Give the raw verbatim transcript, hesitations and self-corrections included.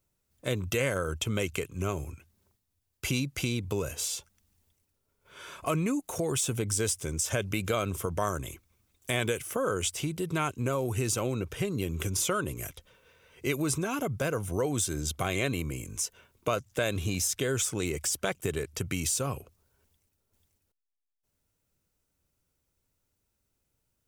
and dare to make it known. P P Bliss. A new course of existence had begun for Barney, and at first he did not know his own opinion concerning it. It was not a bed of roses by any means, but then he scarcely expected it to be so.